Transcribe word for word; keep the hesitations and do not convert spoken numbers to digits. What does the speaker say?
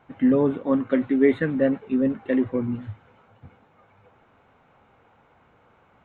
with laws on cultivation than even California.